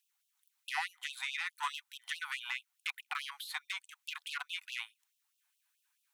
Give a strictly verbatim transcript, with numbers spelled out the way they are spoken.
ਜਜ਼ੀਰੇ ਕੋਲ ਪੁੱਜਣ ਵੇਲੇ ਇੱਕ ਟ੍ਰੈਮ ਸਿੱਧੀ ਉੱਪਰ ਚੜ੍ਹਦੀ ਗਈ।